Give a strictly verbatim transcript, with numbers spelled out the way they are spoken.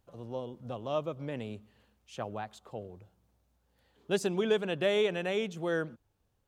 the love of many shall wax cold. Listen, we live in a day and an age where